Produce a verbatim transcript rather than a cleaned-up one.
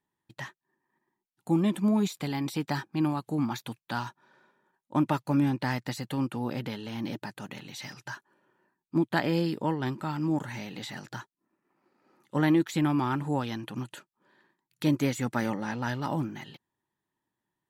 Kun nyt muistelen sitä, minua kummastuttaa. On pakko myöntää, että se tuntuu edelleen epätodelliselta, mutta ei ollenkaan murheelliselta. Olen yksinomaan huojentunut, kenties jopa jollain lailla onnellinen.